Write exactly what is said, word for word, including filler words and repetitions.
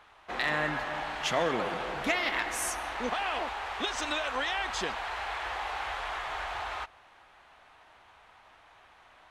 And Charlie. Gas! Wow! Listen to that reaction!